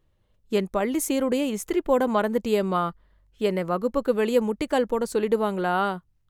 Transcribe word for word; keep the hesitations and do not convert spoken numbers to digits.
என் பள்ளி சீருடையை இஸ்திரி போட மறந்துட்டியேமா, என்னை வகுப்புக்கு வெளியே முட்டிக்கால் போட சொல்லிடுவாங்களா?